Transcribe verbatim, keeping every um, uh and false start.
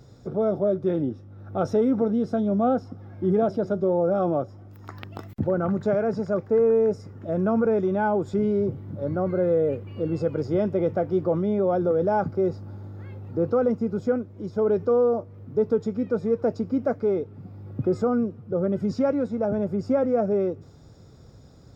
Después de jugar al tenis. A seguir por diez años más y gracias a todos, nada más. Bueno, muchas gracias a ustedes. En nombre del INAUCI, en nombre del vicepresidente que está aquí conmigo, Aldo Velázquez, de toda la institución y sobre todo de estos chiquitos y de estas chiquitas que, que son los beneficiarios y las beneficiarias de,